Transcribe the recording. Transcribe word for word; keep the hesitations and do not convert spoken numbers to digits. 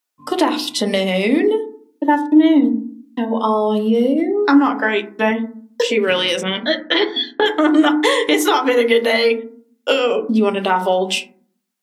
Good afternoon. Good afternoon. How are you? I'm not great today. She really isn't. It's not been a good day. Oh. You want to divulge?